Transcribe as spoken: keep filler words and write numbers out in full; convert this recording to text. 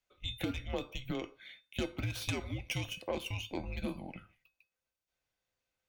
y carismática que aprecia a muchos a sus admiradores.